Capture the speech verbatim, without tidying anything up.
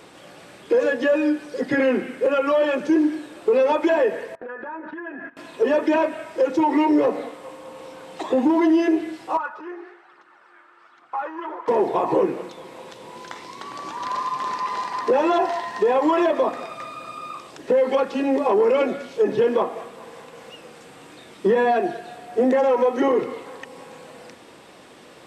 ina jël kirin ina looyal tin ina ngabiyay ina dan kirin yabiyab etu rumyo ugumin atin ayu ko hakol yalla de awore ba te gotin aworon en jemba yen ingara mabiur